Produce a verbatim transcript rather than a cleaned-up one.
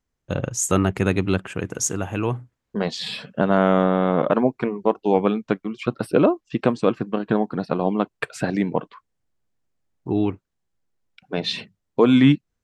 آه، استنى كده اجيب لك شوية أسئلة حلوة. ماشي. انا انا ممكن برضو عقبال انت تجيب لي شويه اسئله، في كام سؤال في دماغي كده ممكن اسالهم لك سهلين برضو. قول. ماشي. قول لي.